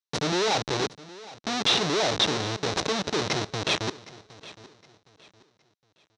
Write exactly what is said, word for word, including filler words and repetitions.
提尼亚德伊皮里尔这么一个非建制地区。